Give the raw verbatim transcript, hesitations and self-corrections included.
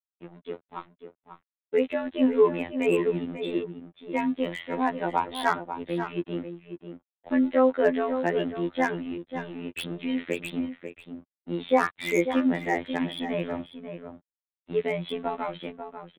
维州进入免费露营季，将近十万个晚上已被预定。昆州各州和领地降雨低于平均水平。以下是新闻的详细内容。一份新报告显